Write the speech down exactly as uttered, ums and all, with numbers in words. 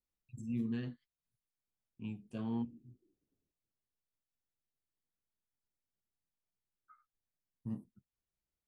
Brasil, né? Então, hum,